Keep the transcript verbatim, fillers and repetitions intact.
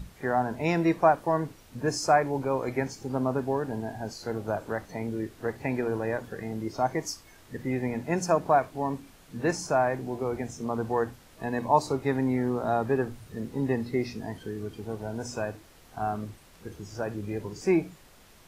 If you're on an A M D platform, this side will go against the motherboard, and it has sort of that rectangular, rectangular layout for A M D sockets. If you're using an Intel platform, this side will go against the motherboard, and they've also given you a bit of an indentation, actually, which is over on this side, um, which is the side you'll be able to see,